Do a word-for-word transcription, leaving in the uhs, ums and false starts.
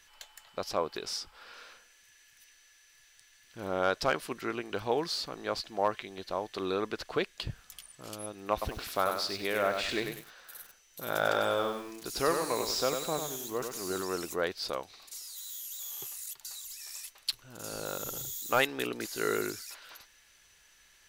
That's how it is. Uh, time for drilling the holes. I'm just marking it out a little bit quick. Uh, nothing fancy here actually. Um, the terminal itself has been working really really great. So uh, nine millimeter